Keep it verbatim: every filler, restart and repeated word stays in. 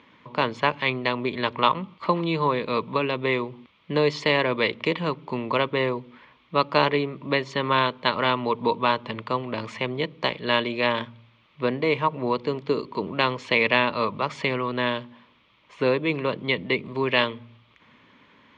Cảm giác anh đang bị lạc lõng, không như hồi ở Bernabeu, nơi C R bảy kết hợp cùng Gabriel và Karim Benzema tạo ra một bộ ba tấn công đáng xem nhất tại La Liga. Vấn đề hóc búa tương tự cũng đang xảy ra ở Barcelona. Giới bình luận nhận định vui rằng